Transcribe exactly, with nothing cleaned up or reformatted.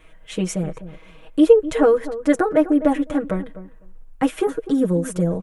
she said. "Eating toast does not make me better-tempered. I feel evil still.